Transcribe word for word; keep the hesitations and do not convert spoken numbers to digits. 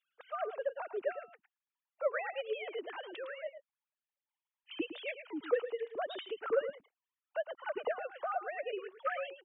A raggedy Ann did not enjoy it. She kicked and twisted as much as she could, but the puppy dog saw Raggedy was playing